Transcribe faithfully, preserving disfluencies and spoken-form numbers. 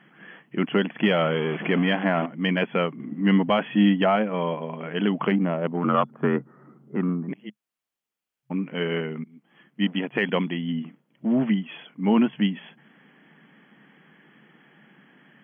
eventuelt sker, øh, sker mere her. Men altså, vi må bare sige, at jeg og alle ukrainere er vågnet op til en helt... Øh, vi, vi har talt om det i ugevis, månedsvis.